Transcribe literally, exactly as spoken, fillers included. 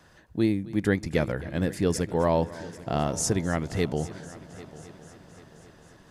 we we drink together, and it feels like we're all uh, sitting around a table.